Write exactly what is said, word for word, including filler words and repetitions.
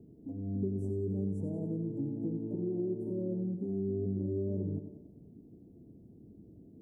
Den Seemann samen gibt und Brot von dem Herrn.